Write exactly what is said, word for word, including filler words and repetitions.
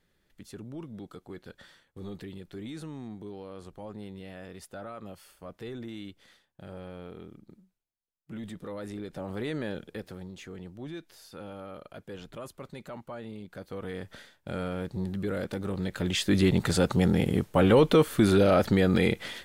Петербург, был какой-то внутренний туризм, было заполнение ресторанов, отелей, люди проводили там время, этого ничего не будет. Опять же, транспортные компании, которые не добирают огромное количество денег из-за отмены полетов, из-за отмены